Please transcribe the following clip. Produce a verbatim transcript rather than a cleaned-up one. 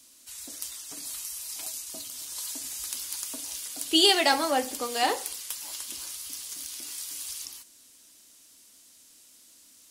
தீய விடாம வறுத்துக்கோங்க.